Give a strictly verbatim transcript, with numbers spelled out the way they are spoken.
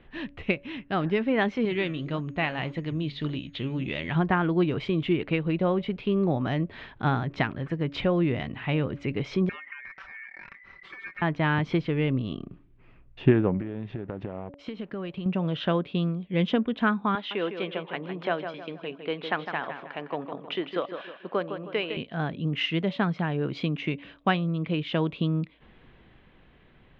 对，那我们今天非常谢谢瑞敏给我们带来这个密苏里植物园，然后大家如果有兴趣也可以回头去听我们呃讲的这个秋园还有这个新。大家谢谢瑞敏，谢谢总编，谢谢大家，谢谢各位听众的收听。人生不插花是由见证环境教育基金会跟上下游副刊共同制作。如果您对呃饮食的上下游有兴趣，欢迎您可以收听